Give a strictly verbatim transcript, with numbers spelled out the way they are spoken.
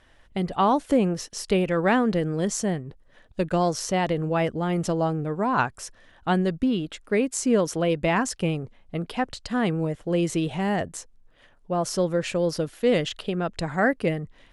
And all things stayed around and listened. The gulls sat in white lines along the rocks. On the beach, great seals lay basking and kept time with lazy heads, while silver shoals of fish came up to hearken